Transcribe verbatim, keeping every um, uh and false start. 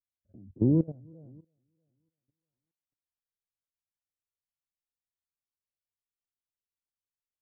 cultura.